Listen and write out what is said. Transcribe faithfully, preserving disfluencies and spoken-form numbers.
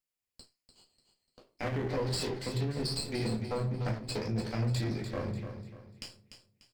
Agriculture continues to be an important factor in the county's economy.